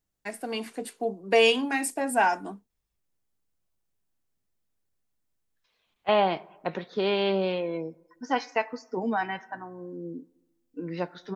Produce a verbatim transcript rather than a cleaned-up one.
Mas também fica, tipo, bem mais pesado. É, é porque você acha que você acostuma, né? Fica num. Já acostuma